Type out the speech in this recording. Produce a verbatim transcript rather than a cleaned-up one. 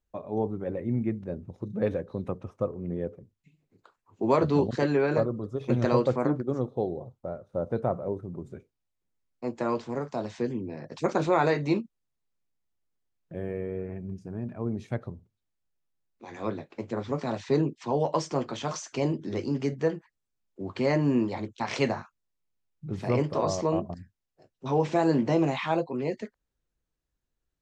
هو بيبقى لئيم جدا، فخد بالك وانت بتختار امنياتك. انت وبرضو ممكن خلي تختار بالك، البوزيشن انت لو يحطك فيه اتفرجت بدون القوه، ف... فتتعب قوي في البوزيشن. انت لو اتفرجت على فيلم اتفرجت على فيلم علاء الدين. آه من زمان قوي مش فاكره. ما انا هقول لك، انت لو اتفرجت على فيلم فهو اصلا كشخص كان لئيم جدا، وكان يعني بتاع خدع. بالظبط، فانت اه اصلا اه. هو فعلا دايما هيحقق لك امنياتك.